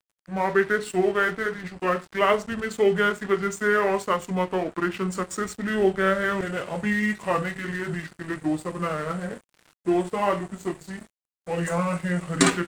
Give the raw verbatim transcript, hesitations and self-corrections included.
माँ बेटे सो गए थे, रीशु का क्लास भी मिस हो गया इसी वजह से, और सासू माँ का ऑपरेशन सक्सेसफुली हो गया है। मैंने अभी खाने के लिए रीशु के लिए डोसा बनाया है, डोसा आलू की सब्जी, और यहाँ है हरी